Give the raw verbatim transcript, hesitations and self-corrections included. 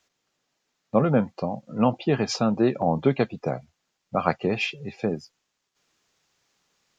Dans le même temps, l'empire est scindé en deux capitales, Marrakech et Fès.